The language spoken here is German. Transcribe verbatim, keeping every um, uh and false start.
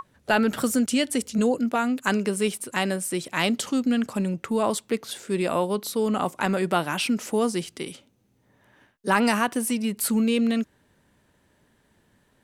Damit präsentiert sich die Notenbank angesichts eines sich eintrübenden Konjunkturausblicks für die Eurozone auf einmal überraschend vorsichtig. Lange hatte sie die zunehmenden